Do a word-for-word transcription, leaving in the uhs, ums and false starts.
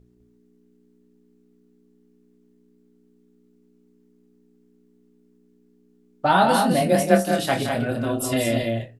বাংলাদেশের মেগাস্টার কিন্তু শাকিব খানের কথা হচ্ছে